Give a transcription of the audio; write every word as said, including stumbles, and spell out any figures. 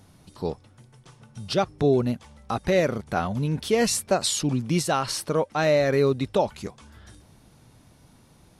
Giappone, aperta un'inchiesta sul disastro aereo di Tokyo.